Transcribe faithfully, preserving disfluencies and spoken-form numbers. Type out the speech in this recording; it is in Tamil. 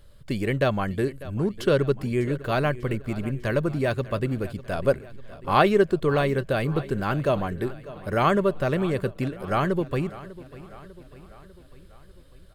இரண்டாயிரத்து இரண்டாம் ஆண்டு நூற்று அறுபத்து ஏழு காலாட்படை பிரிவின் தளபதியாக பதவி வகித்த அவர், ஆயிரத்து தொள்ளாயிரத்து ஐம்பத்து நான்காம் ஆண்டு இராணுவ தலைமையகத்தில் இராணுவ பயிற்சி